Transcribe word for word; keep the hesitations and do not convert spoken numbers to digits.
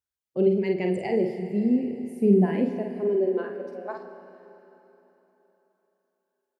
Und ich meine ganz ehrlich, wie viel leichter kann man denn Marketing machen?